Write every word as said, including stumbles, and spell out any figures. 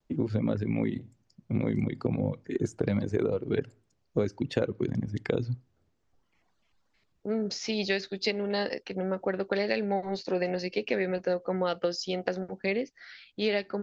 Y uf, se me hace muy, muy, muy como estremecedor ver o escuchar, pues en ese caso. Mm, sí, yo escuché en una, que no me acuerdo cuál era el monstruo de no sé qué, que había matado como a doscientas mujeres y era como